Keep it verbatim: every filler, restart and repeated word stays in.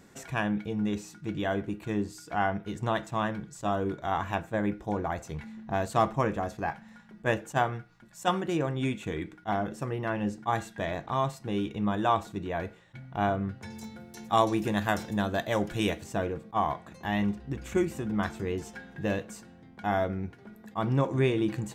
Cam in this video because um, it's night time, so uh, I have very poor lighting, uh, so I apologise for that. But um, somebody on YouTube, uh, somebody known as Ice Bear, asked me in my last video, um, are we going to have another L P episode of Ark? And the truth of the matter is that um, I'm not really